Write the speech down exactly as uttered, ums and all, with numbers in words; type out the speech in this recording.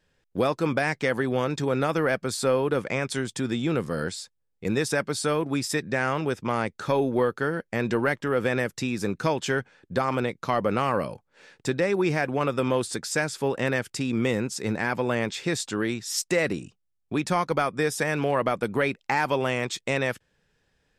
Welcome back, everyone, to another episode of Answers to the Universe. In this episode, we sit down with my co-worker and director of N F Ts and Culture, Dominic Carbonaro. Today, we had one of the most successful N F T mints in Avalanche history, Steady. We talk about this and more about the great Avalanche N F T.